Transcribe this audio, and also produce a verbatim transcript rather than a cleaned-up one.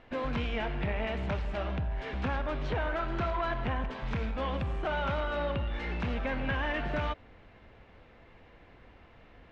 네 앞에 서서 바보처럼 너와 다투고서 네가 날 떠